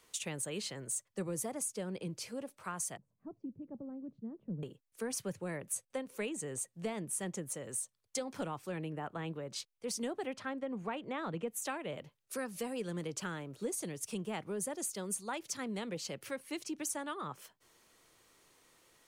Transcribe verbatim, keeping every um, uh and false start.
Translations. The Rosetta Stone intuitive process helps you pick up a language naturally. First with words, then phrases, then sentences. Don't put off learning that language. There's no better time than right now to get started. For a very limited time, listeners can get Rosetta Stone's lifetime membership for fifty percent off.